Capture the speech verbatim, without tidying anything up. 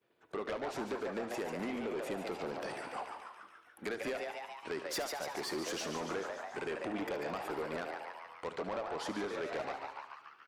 proclamó su independencia en mil novecientos noventa y uno. Grecia rechaza que se use su nombre República de Macedonia por temor a posibles reclamaciones